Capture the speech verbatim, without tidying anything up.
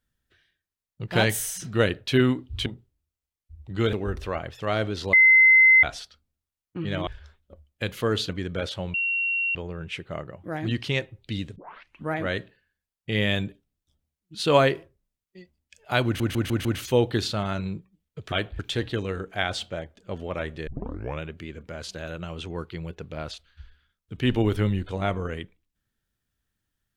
Okay, That's... great. Two, two, good. The word thrive. Thrive is like best. Mm-hmm. You know, at first it'd be the best home builder in Chicago. Right. You can't be the right. Right. And so I, I would would would would, would focus on a particular aspect of what I did. I wanted to be the best at it, and I was working with the best. The people with whom you collaborate